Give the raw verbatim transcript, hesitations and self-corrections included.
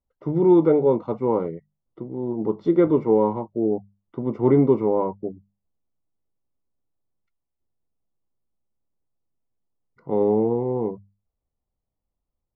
두부로 된 건 다 좋아해. 두부 뭐 찌개도 좋아하고 두부 조림도 좋아하고. 어,